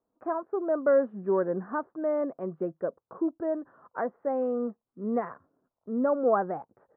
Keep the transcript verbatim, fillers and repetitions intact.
Council members Jordan Huffman and Jacob Coupin are saying, nah, no more of that.